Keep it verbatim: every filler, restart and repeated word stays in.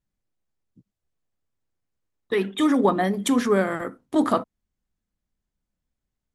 对，就是我们就是不可